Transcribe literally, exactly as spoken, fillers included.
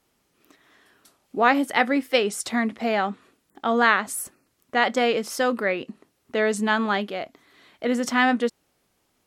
Why has every face turned pale? Alas, that day is so great, there is none like it. It is a time of dis-